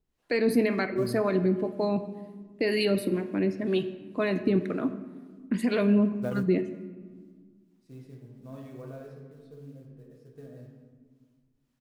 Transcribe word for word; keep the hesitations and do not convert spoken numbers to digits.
pero sin embargo se vuelve un poco tedioso, me parece a mí, con el tiempo, ¿no? Hacer lo mismo todos los Claro, días. sí, sí. No, yo igual a veces pienso en el- ese tema,